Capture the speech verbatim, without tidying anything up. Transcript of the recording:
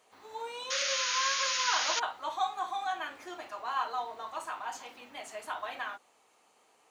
อุ้ยดีมากเลยอะแล้วแบบเราห้องเราห้องอันนั้นคือเหมือนกับว่าเราเราก็สามารถใช้ฟิตเนสใช้สระว่ายน้ำ